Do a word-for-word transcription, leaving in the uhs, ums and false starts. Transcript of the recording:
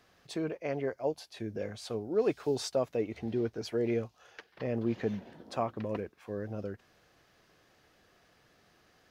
and your altitude there. So really cool stuff that you can do with this radio, and we could talk about it for another